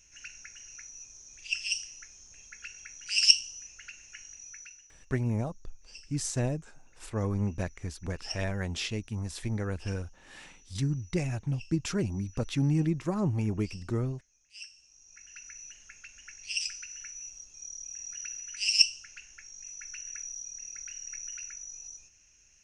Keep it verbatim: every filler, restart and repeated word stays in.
Bringing up, he said, throwing back his wet hair and shaking his finger at her, "You dared not betray me, but you nearly drowned me, wicked girl."